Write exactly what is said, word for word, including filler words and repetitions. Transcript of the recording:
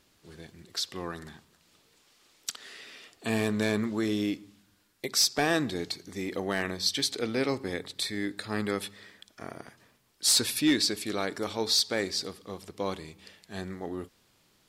with it and exploring that. And then we expanded the awareness just a little bit to kind of uh, suffuse, if you like, the whole space of, of the body. And what we were